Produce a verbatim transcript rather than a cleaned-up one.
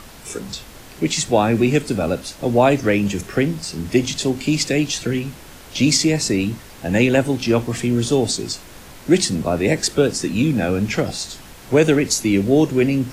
different, which is why we have developed a wide range of print and digital Key Stage three, G C S E and A-level geography resources, written by the experts that you know and trust. Whether it's the award-winning